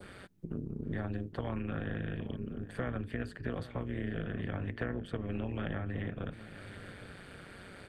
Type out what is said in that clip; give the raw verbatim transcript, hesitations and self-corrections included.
يعني طبعا آه، فعلا في ناس كتير أصحابي آه، يعني تعبوا بسبب إن هم يعني